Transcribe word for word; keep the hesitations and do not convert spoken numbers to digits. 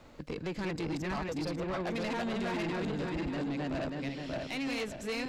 They, they kind of do these. They know how to do these. I mean, they haven't been doing it. It doesn't make that up again. Anyways,